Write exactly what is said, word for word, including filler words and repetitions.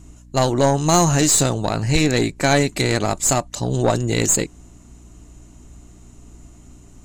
流浪貓喺上環希利街嘅垃圾桶搵野食